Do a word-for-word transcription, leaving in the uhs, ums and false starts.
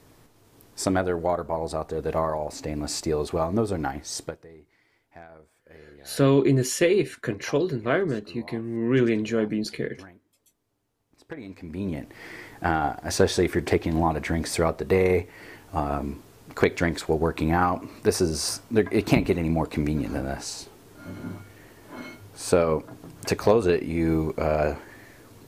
some other water bottles out there that are all stainless steel as well, and those are nice, but they have a... Uh, so in a safe, controlled environment, you can really enjoy being scared. It's pretty inconvenient, uh, especially if you're taking a lot of drinks throughout the day, um, quick drinks while working out. This is, it can't get any more convenient than this. So to close it, you uh,